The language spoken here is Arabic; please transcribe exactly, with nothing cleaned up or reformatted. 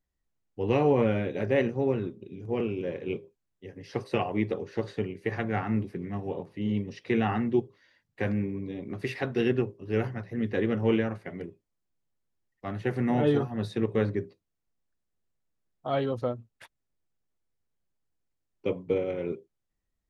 والله هو الأداء اللي هو اللي هو ال- ال- يعني الشخص العبيط أو الشخص اللي في حاجة عنده في دماغه أو في مشكلة عنده، كان مفيش حد غير غير أحمد حلمي تقريبا هو اللي يعرف يعمله. فأنا شايف إن هو ايوه، بصراحة مثله كويس جدا. ايوه فعلا. طب